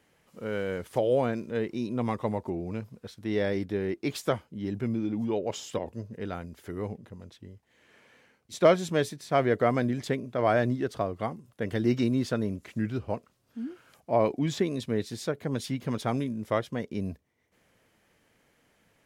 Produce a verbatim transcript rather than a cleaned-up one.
øh, foran øh, en, når man kommer gående. Altså det er et øh, ekstra hjælpemiddel ud over stokken, eller en førerhund, kan man sige. Størrelsesmæssigt så har vi at gøre med en lille ting, der vejer niogtredive gram. Den kan ligge inde i sådan en knyttet hånd. Mm. Og udseendelsmæssigt, så kan man sige, kan man sammenligne den faktisk med en